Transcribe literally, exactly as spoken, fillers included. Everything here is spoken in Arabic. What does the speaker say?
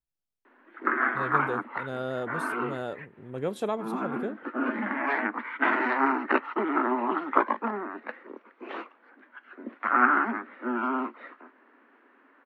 هي جامدة أوي. أنا بُص ما ما جربتش ألعبها بصراحة قبل كده.